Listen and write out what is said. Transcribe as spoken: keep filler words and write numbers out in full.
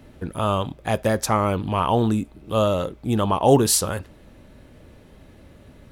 Um, at that time, my only, uh, you know, my oldest son.